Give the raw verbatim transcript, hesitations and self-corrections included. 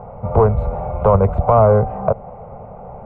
points don't expire.